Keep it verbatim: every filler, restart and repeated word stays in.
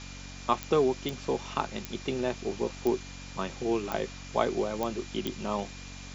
After working so hard and eating leftover food my whole life, why would I want to eat it now?